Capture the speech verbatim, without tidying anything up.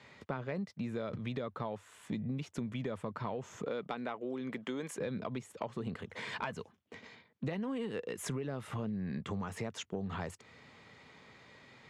transparent, dieser Wiederkauf, nicht zum Wiederverkauf, äh, Banderolen, Gedöns, ähm, ob ich es auch so hinkriege. Also, der neue Thriller von Thomas Herzsprung heißt